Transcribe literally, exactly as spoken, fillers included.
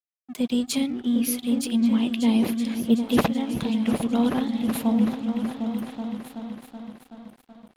The region is rich in wildlife with different kind of flora and fauna.